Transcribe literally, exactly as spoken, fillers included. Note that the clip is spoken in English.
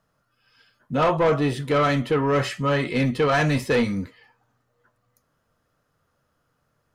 Nobody's going to rush me into anything.